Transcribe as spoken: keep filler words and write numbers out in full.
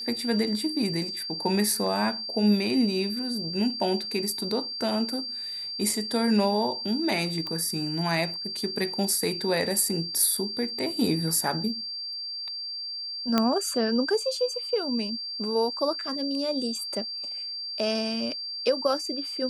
perspectiva dele de vida. Ele, tipo, começou a comer livros num ponto que ele estudou tanto e se tornou um médico, assim, numa época que o preconceito era, assim, super terrível, sabe? Nossa, eu nunca assisti esse filme. Vou colocar na minha lista. É, eu gosto de filme